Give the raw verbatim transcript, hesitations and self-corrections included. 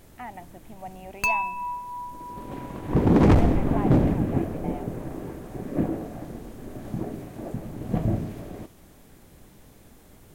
อ่านหนังสือพิมพ์วันนี้หรือยังไม่กลายเป็นข่าวใหญ่ไปแล้ว